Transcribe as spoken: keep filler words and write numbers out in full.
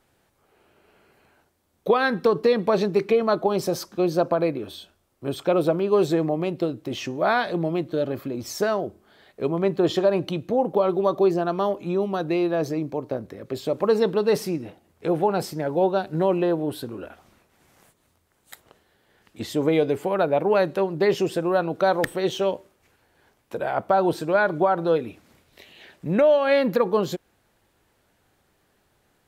Quanto tempo a gente queima com, essas, com esses aparelhos? Meus caros amigos, é o momento de Teshuvá, é o momento de reflexão, é o momento de chegar em Kippur com alguma coisa na mão e uma delas é importante. A pessoa, por exemplo, decide, eu vou na sinagoga, não levo o celular. Isso veio de fora da rua, então deixo o celular no carro, fecho, apago o celular, guardo ele. Não entro com